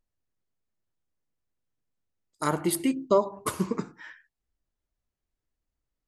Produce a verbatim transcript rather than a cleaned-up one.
Artis TikTok.